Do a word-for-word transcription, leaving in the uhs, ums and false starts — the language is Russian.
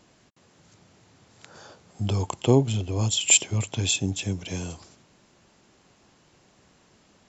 док ток за двадцать четвертое сентября